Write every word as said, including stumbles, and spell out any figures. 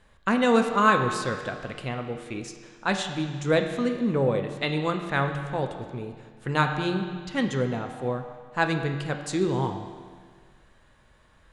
I know if I were served up at a cannibal feast, I should be dreadfully annoyed if anyone found fault with me for not being tender enough or having been kept too long.